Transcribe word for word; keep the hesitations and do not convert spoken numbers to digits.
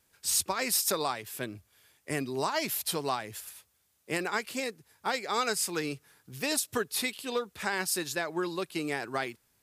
spice to life and, and life to life. And I can't, I honestly, this particular passage that we're looking at right